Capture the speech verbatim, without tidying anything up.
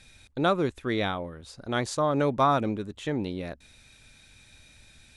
Another three hours, and I saw no bottom to the chimney yet.